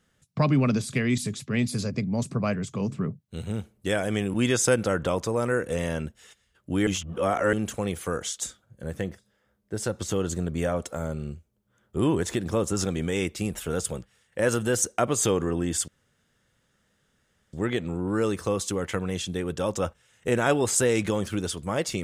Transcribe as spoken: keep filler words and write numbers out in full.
probably one of the scariest experiences I think most providers go through. Mm-hmm. Yeah. I mean, we just sent our Delta letter and we are in twenty-first. And I think this episode is going to be out on, ooh, it's getting close. This is going to be May eighteenth for this one. As of this episode release, we're getting really close to our termination date with Delta. And I will say, going through this with my team,